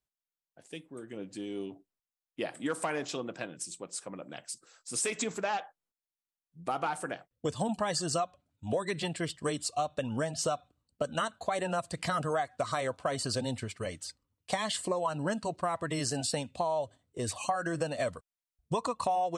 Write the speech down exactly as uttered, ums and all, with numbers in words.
I think we're going to do, yeah, your financial independence is what's coming up next. So stay tuned for that. Bye-bye for now. With home prices up, mortgage interest rates up, and rents up, but not quite enough to counteract the higher prices and interest rates, cash flow on rental properties in Saint Paul is harder than ever. Book a call with